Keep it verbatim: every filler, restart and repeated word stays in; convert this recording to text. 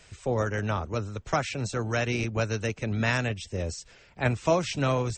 for it or not, whether the Prussians are ready, whether they can manage this. And Foch knows